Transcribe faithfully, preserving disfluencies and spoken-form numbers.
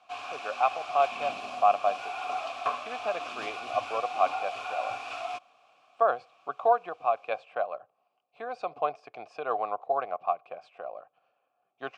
Click your Apple Podcasts and Spotify systems. Here's how to create and upload a podcast trailer. First, record your podcast trailer. Here are some points to consider when recording a podcast trailer. Your